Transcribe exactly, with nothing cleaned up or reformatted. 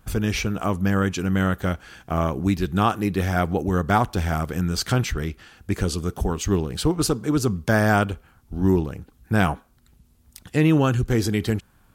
definition of marriage in America, uh, we did not need to have what we're about to have in this country because of the court's ruling. So it was a, it was a bad ruling. Now, anyone who pays any attention